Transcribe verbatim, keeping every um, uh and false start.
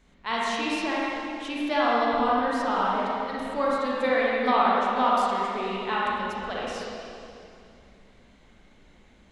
As she sank, she fell upon her side and forced a very large lobster tree out of its place.